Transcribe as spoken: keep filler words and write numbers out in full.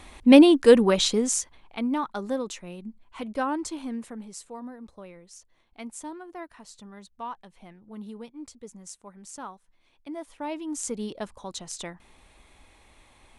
Many good wishes, and not a little trade, had gone to him from his former employers, and some of their customers bought of him when he went into business for himself in the thriving city of Colchester.